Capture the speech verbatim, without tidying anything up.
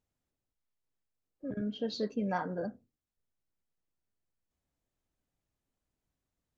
嗯，确实挺难的。